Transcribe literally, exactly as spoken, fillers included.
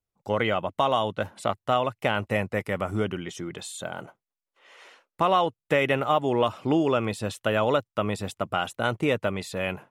Korjaava palaute saattaa olla käänteen tekevä hyödyllisyydessään. Palautteiden avulla luulemisesta ja olettamisesta päästään tietämiseen,